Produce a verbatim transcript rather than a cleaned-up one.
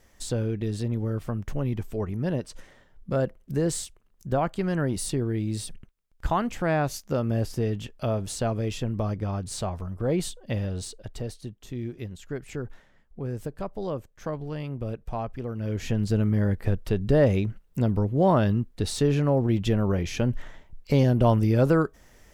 episode is anywhere from twenty to forty minutes. But this documentary series contrasts the message of salvation by God's sovereign grace, as attested to in Scripture, with a couple of troubling but popular notions in America today. Number one, decisional regeneration, and on the other,